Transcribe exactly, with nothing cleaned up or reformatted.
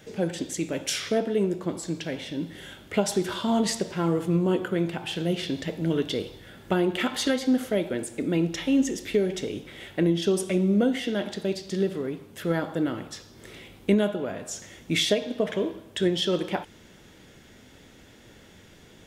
Potency by trebling the concentration, plus we've harnessed the power of microencapsulation technology. By encapsulating the fragrance, it maintains its purity and ensures a motion-activated delivery throughout the night. In other words, you shake the bottle to ensure the cap